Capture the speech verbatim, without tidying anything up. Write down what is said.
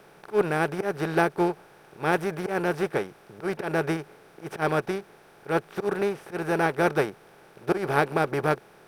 को नादिया जिल्लाको माझिदिया नजिकै दुईटा नदी इछामती र चुर्नी सिर्जना गर्दै दुई भागमा विभक्त